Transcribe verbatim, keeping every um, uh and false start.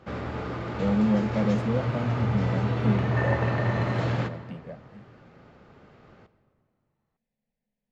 pero me pareció bastante ignorante la matemática.